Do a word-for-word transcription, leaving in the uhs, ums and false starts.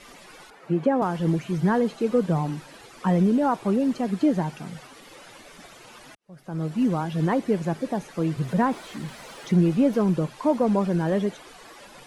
Wiedziała, że musi znaleźć jego dom, ale nie miała pojęcia, gdzie zacząć. Postanowiła, że najpierw zapyta swoich braci, czy nie wiedzą, do kogo może należeć